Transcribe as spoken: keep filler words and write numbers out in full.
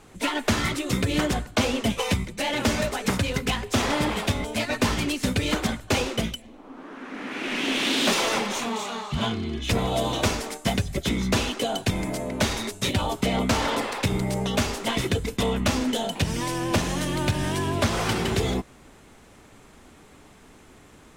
Gotta find you a real love, baby. You better hurry while you still got time. Everybody needs a real love, baby. I'm sure that's what you speak of. It all fell wrong. Now you're looking for a new love.